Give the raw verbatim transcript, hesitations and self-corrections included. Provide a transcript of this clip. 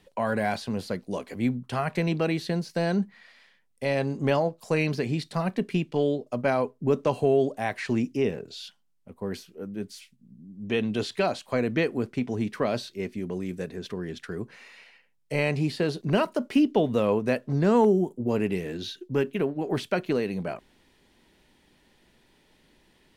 Art asks him, it's like, look, have you talked to anybody since then? And Mel claims that he's talked to people about what the hole actually is. Of course, it's been discussed quite a bit with people he trusts, if you believe that his story is true. And he says, not the people, though, that know what it is, but, you know, what we're speculating about.